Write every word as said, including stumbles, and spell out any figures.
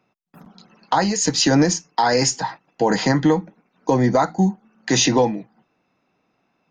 Hay excepciones a esta, por ejemplo, Gomi-Baku Keshigomu.